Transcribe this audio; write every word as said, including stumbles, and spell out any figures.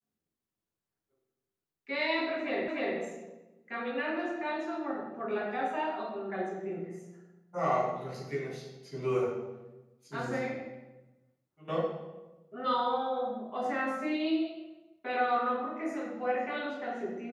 ¿Qué prefieres? ¿Caminar descalzo por, por la casa o con calcetines? Ah, con calcetines, sin duda. Sí, ¿Ah, sí, sí? sí. ¿Tú no? No, o sea, sí, pero no porque se enpuerjan los calcetines.